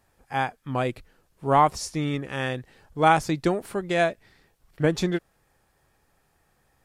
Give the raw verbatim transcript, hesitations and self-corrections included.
at Mike Rothstein. And lastly, don't forget, mentioned it